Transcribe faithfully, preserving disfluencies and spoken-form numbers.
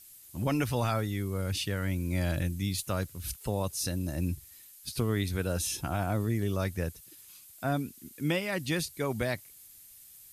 Wonderful how you are sharing uh, these type of thoughts and, and stories with us. I, I really like that. Um, may I just go back